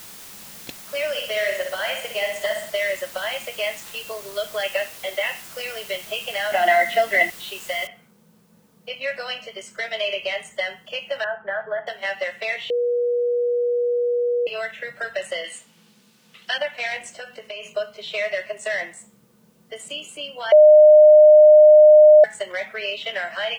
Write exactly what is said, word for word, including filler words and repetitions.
Clearly there is a bias against us, there is a bias against people who look like us, and that's clearly been taken out on our children, she said. If you're going to discriminate against them, kick them out, not let them have their fair share for your true purposes. Other parents took to Facebook to share their concerns. The C C Y Parks and Recreation are hiding